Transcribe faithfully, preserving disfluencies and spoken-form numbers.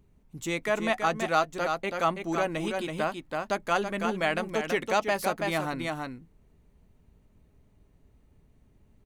ਜੇਕਰ ਮੈਂ ਅੱਜ ਰਾਤ ਤੱਕ ਇਹ ਕੰਮ ਪੂਰਾ ਨਹੀਂ ਕੀਤਾ ਤਾਂ ਕੱਲ੍ਹ ਮੈਨੂੰ ਮੈਡਮ ਤੋਂ ਝਿੜਕਾਂ ਪੈ ਸਕਦੀਆਂ ਹਨ।